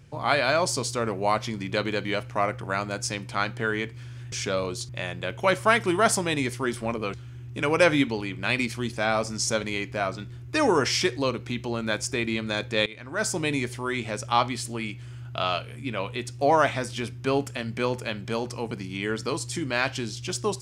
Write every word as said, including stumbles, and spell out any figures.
I, I also started watching the W W F product around that same time period shows, and uh, quite frankly, WrestleMania three is one of those, you know, whatever you believe, ninety-three thousand, seventy-eight thousand, there were a shitload of people in that stadium that day, and WrestleMania three has obviously, uh, you know, its aura has just built and built and built over the years. Those two matches, just those